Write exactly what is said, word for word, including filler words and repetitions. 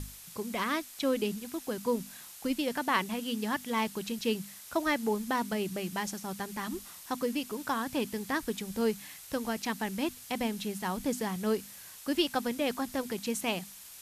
cũng đã trôi đến những phút cuối cùng. Quý vị và các bạn hãy ghi nhớ hotline của chương trình không hai bốn ba bảy bảy ba sáu sáu tám tám, hoặc quý vị cũng có thể tương tác với chúng tôi thông qua trang fanpage ép em chín sáu Thời sự Hà Nội. Quý vị có vấn đề quan tâm cần chia sẻ,